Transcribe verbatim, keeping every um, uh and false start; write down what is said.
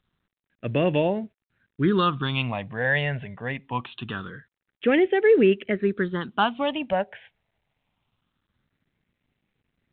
Above all, we love bringing librarians and great books together. Join us every week as we present buzzworthy books,